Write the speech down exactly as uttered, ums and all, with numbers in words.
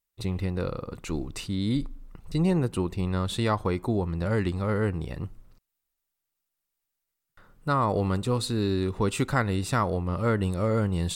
今天的主题，今天的主题呢是要回顾我们的二零二二年。那我们就是回去看了一下我们二零二二年